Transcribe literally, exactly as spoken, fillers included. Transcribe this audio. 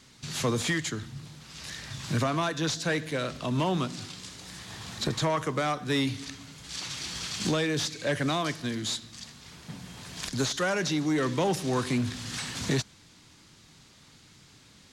for the future. And if I might just take a, a moment to talk about the latest economic news. The strategy we are both working is